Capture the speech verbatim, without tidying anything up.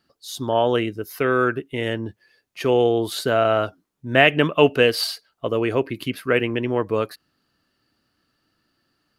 Smalley the third in Joel's uh, magnum opus, although we hope he keeps writing many more books.